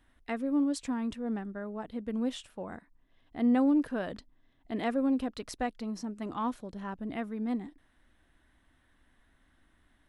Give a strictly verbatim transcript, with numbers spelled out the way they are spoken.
Everyone was trying to remember what had been wished for, and no one could, and everyone kept expecting something awful to happen every minute.